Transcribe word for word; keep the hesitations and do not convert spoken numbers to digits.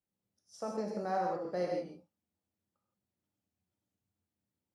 Something's the matter with the baby.